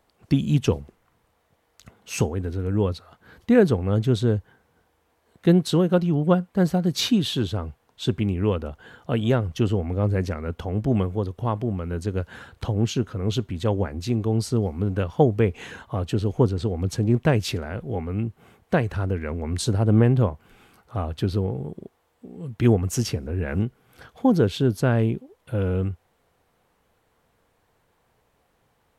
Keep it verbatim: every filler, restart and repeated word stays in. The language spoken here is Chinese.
第一种所谓的这个弱者。第二种呢，就是跟职位高低无关，但是他的气势上是比你弱的啊，一样就是我们刚才讲的同部门或者跨部门的这个同事，可能是比较晚进公司，我们的后辈啊，就是或者是我们曾经带起来，我们带他的人，我们是他的 mentor 啊，就是比我们资浅的人，或者是在呃